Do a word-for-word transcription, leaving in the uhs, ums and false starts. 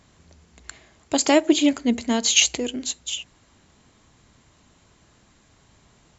поставь будильник на пятнадцать четырнадцать